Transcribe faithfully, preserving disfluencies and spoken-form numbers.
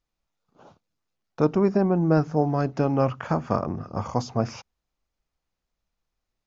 Dydw i ddim yn meddwl mai dyna'r cyfan, achos mae llawer